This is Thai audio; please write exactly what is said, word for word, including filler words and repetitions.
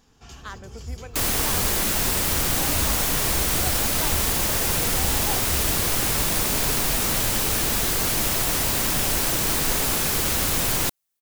อ่านหนังสือพิมพ์มัน